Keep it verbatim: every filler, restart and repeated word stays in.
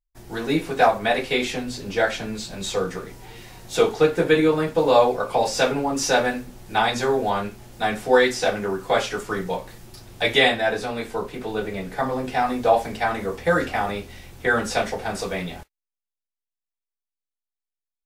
Relief without medications, injections, and surgery. So click the video link below or call seven one seven, nine zero one, nine four eight seven to request your free book. Again, that is only for people living in Cumberland County, Dauphin County, or Perry County here in central Pennsylvania.